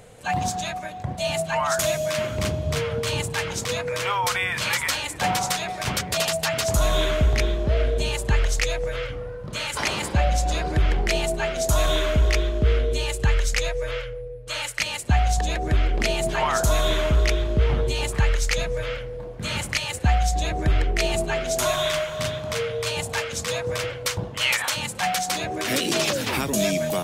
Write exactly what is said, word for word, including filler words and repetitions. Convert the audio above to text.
Like a stripper, dance like a stripper, dance like a stripper, know it is, nigga. Dance like a stripper, dance like a stripper, dance like a stripper, dance, dance like a stripper, dance like a stripper, dance like a stripper, dance, dance like a stripper, dance like a stripper, dance like a stripper, dance, dance like a stripper, dance like a stripper, dance like a stripper, dance, dance like a stripper. Hey, I don't need